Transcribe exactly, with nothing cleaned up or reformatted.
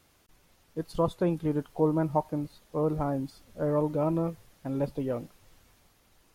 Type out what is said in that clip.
Its roster included Coleman Hawkins, Earl Hines, Erroll Garner, and Lester Young.